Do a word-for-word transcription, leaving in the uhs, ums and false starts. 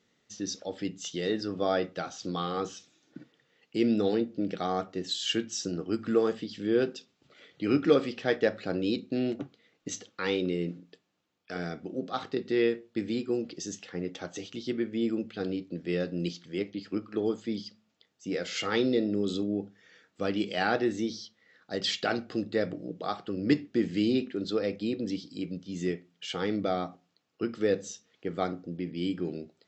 ist es offiziell soweit, dass Mars im neunten Grad des Schützen rückläufig wird. Die Rückläufigkeit der Planeten ist eine äh, beobachtete Bewegung, es ist keine tatsächliche Bewegung. Planeten werden nicht wirklich rückläufig, sie erscheinen nur so, weil die Erde sich als Standpunkt der Beobachtung mitbewegt und so ergeben sich eben diese scheinbar rückwärts gewandten Bewegungen.